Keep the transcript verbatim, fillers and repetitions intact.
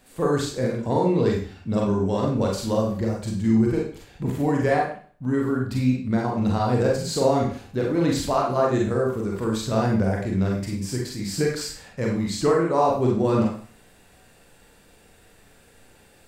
first and only number one. What's Love Got to Do With It? Before that, River Deep, Mountain High. That's a song that really spotlighted her for the first time back in nineteen sixty-six. And we started off with one